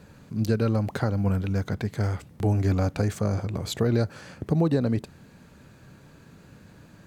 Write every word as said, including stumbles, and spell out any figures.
Mjadala mkali ambao unaendelea katika bunge la taifa la Australia pamoja na mit